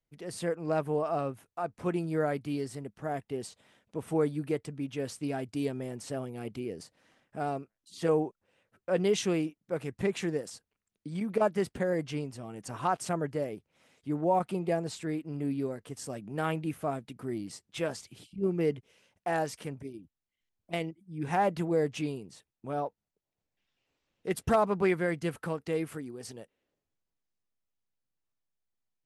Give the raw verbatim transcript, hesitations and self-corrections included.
a certain level of uh, putting your ideas into practice before you get to be just the idea man selling ideas. Um, so initially, okay, picture this. You got this pair of jeans on. It's a hot summer day. You're walking down the street in New York. It's like ninety-five degrees, just humid as can be. And you had to wear jeans. Well, it's probably a very difficult day for you, isn't it?